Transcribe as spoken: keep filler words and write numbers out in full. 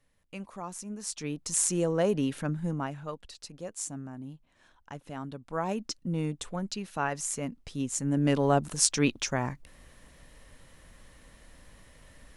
In crossing the street to see a lady from whom I hoped to get some money, I found a bright new twenty-five cent piece in the middle of the street track.